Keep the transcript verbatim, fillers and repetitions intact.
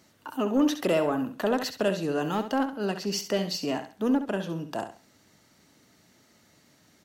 Alguns creuen que l'expressió denota l'existència d'una presumpta